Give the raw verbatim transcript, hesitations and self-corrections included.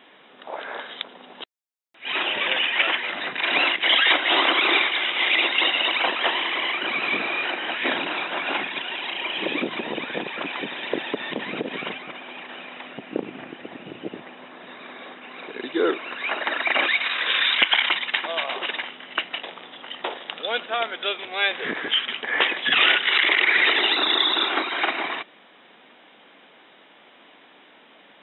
One time it doesn't land it.